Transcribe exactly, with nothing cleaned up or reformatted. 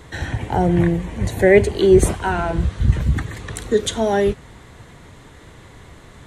Um, first is um, the toy.